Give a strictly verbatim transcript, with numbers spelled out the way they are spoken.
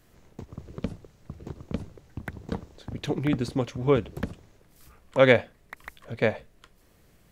So we don't need this much wood. Okay. Okay.